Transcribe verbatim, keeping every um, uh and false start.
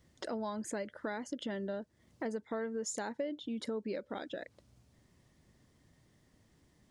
alongside Crass Agenda as a part of the Savage Utopia project.